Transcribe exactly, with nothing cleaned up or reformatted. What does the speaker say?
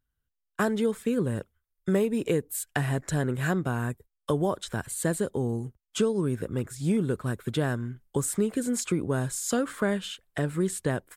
And you'll feel it. Maybe it's a head-turning handbag, a watch that says it all, jewelry that makes you look like the gem, or sneakers and streetwear so fresh every step